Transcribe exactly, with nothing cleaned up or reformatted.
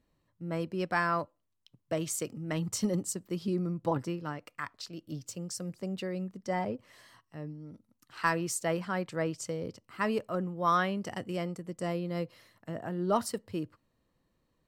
maybe about basic maintenance of the human body, like actually eating something during the day, um, how you stay hydrated, how you unwind at the end of the day. You know, a, a lot of people